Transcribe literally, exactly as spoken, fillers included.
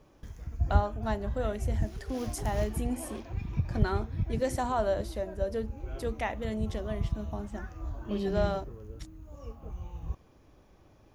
呃，我感觉会有一些很突如其来的惊喜，可能一个小小的选择就就改变了你整个人生的方向。我觉得